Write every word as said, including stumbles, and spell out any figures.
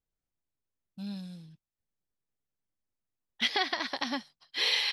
うん。